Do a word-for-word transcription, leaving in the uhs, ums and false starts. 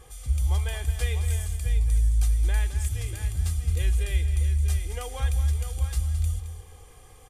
My man Face, Majesty, is a, you know what?